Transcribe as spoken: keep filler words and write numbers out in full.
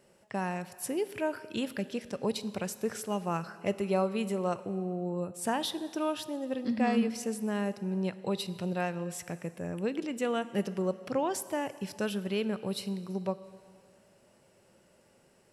в цифрах и в каких-то очень простых словах. Это я увидела у Саши Митрошиной, наверняка mm-hmm. ее все знают. Мне очень понравилось, как это выглядело. Это было просто и в то же время очень глубоко.